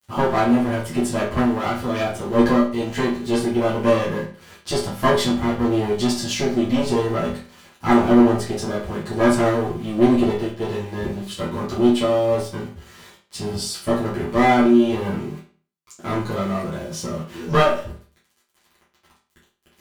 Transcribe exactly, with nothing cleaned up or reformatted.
hope I never have to get to that point where I feel like I have to wake up and drink just to get out of bed or just to function properly or just to strictly D J. Like, I don't ever want to get to that point because that's how you really get addicted and then you start going through withdrawals and just fucking up your body, and I'm good on all of that. So, but